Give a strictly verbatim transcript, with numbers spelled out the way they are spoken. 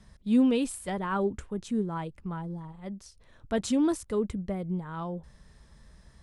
You may set out what you like, my lads, but you must go to bed now.